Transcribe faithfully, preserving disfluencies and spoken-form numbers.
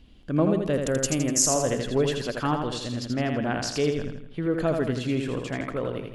The moment that D'Artagnan saw that his wish was accomplished and his man would not escape him, he recovered his usual tranquility.